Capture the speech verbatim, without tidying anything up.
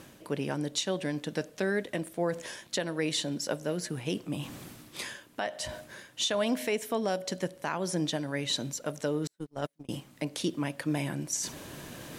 equity on the children to the third and fourth generations of those who hate me, but showing faithful love to the thousand generations of those who love me and keep my commands.